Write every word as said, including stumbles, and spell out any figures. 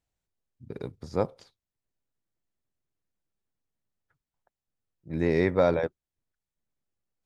ب- بالظبط. ليه؟ ايه بقى العيب؟